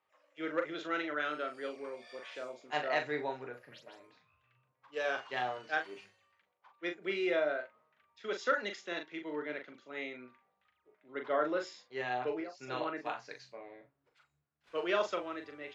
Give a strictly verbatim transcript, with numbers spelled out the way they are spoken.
He would. He was running around on real world bookshelves and, and stuff. And everyone would have complained. Yeah. Down. Uh, we we uh, to a certain extent, people were going to complain, regardless. Yeah. But we also it's not wanted classic Spyro. But we also wanted to make